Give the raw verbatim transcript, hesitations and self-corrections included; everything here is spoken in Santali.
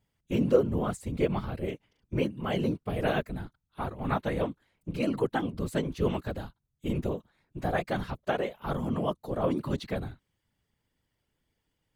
ᱤᱧ ᱫᱚ ᱱᱚᱣᱟ ᱥᱤᱸᱜᱮ ᱢᱟᱦᱟ ᱨᱮ ᱢᱤᱫ ᱢᱟᱭᱤᱞᱤᱧ ᱯᱟᱭᱨᱟ ᱟᱠᱟᱱᱟ ᱟᱨ ᱚᱱᱟ ᱛᱟᱭᱚᱢ ᱜᱮᱞ ᱜᱚᱴᱟᱝ ᱫᱳᱥᱟᱧ ᱡᱚᱢ ᱟᱠᱟᱫᱟ ᱾ ᱤᱧ ᱫᱚ ᱫᱟᱨᱟᱭ ᱠᱟᱱ ᱦᱟᱯᱛᱟ ᱨᱮ ᱟᱨᱦᱚᱸ ᱱᱚᱣᱟ ᱠᱚᱨᱟᱣᱤᱧ ᱠᱷᱚᱡ ᱠᱟᱱᱟ ᱾